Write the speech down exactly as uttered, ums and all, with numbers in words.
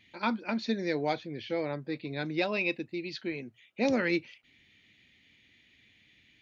I'm I'm sitting there watching the show, and I'm thinking, I'm yelling at the T V screen, Hillary,